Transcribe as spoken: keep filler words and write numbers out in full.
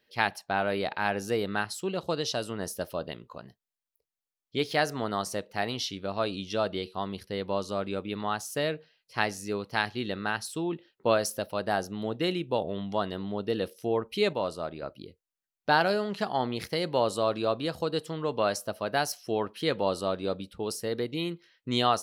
کت برای عرضه محصول خودش از اون استفاده میکنه. یکی از مناسب ترین شیوه های ایجاد یک آمیخته بازاریابی مؤثر تجزیه و تحلیل محصول با استفاده از مدلی با عنوان مدل فور پی بازاریابیه. برای اون که آمیخته بازاریابی خودتون رو با استفاده از فور پی بازاریابی توسعه بدین، نیاز